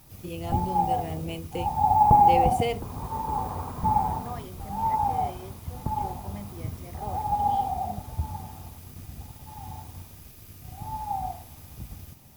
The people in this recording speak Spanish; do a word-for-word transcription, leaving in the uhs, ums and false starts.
llegando donde realmente debe ser. No, y es que mira que de hecho yo cometí ese error y